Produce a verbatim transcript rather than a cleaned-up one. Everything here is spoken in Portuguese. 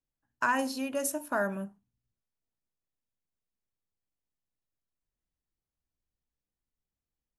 agir dessa forma.